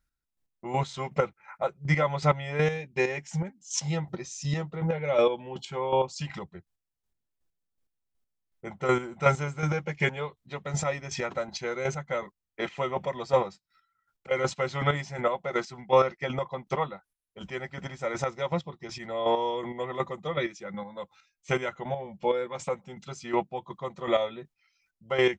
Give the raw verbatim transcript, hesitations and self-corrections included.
Uh, súper. Ah, digamos, a mí de, de X-Men siempre, siempre me agradó mucho Cíclope. Entonces, entonces, desde pequeño yo pensaba y decía, tan chévere de sacar el fuego por los ojos. Pero después uno dice, no, pero es un poder que él no controla. Él tiene que utilizar esas gafas porque si no, no lo controla. Y decía, no, no, sería como un poder bastante intrusivo, poco controlable. Ve,